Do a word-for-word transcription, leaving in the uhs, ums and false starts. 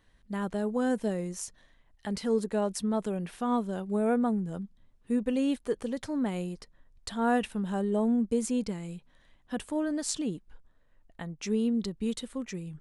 Now there were those, and Hildegard's mother and father were among them, who believed that the little maid, tired from her long busy day, had fallen asleep and dreamed a beautiful dream.